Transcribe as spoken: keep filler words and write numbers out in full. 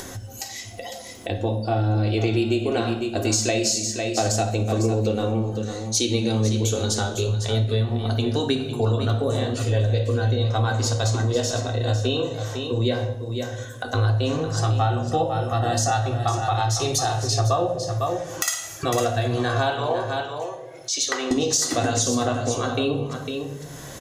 Yan po, uh, i-ready ko na at i-slice, slice para sa ating pagluluto ng sinigang with puso ng saging. Ayan po yung ating tubig, kulo na po. Ayan, ilalagay po natin yung kamatis sa sibuyas at ating luya. At ang ating sampalok po para sa ating pampaasim sa ating sabaw. Na wala tayong hinahalo. Seasoning mix para sumarap po ating ating